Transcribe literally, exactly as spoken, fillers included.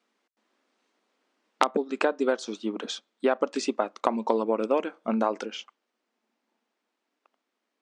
Ha publicat diversos llibres i ha participat com a col·laboradora en d'altres.